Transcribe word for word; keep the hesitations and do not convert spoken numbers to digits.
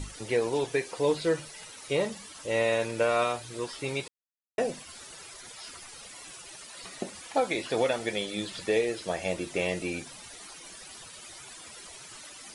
get a little bit closer in, and uh, you'll see me today. Okay, so what I'm going to use today is my handy dandy